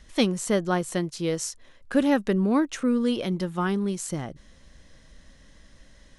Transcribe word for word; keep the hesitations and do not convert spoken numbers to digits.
Nothing, said Licentius, could have been more truly and divinely said.